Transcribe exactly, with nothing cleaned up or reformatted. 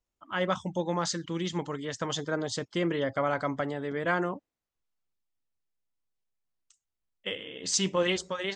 Ahí baja un poco más el turismo porque ya estamos entrando en septiembre y acaba la campaña de verano. Eh, sí, podríais, podríais